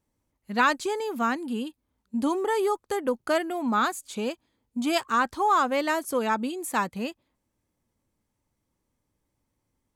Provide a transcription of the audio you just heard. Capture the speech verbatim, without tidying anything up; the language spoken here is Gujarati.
રાજ્યની વાનગી ધૂમ્રયુક્ત ડુક્કરનું માંસ છે જે આથો આવેલા સોયાબીન સાથે